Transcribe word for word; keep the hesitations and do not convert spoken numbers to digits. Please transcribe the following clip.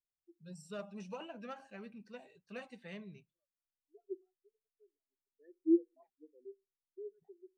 بالظبط، مش بقول لك دماغ خيبتني، طلعت طلعت فاهمني.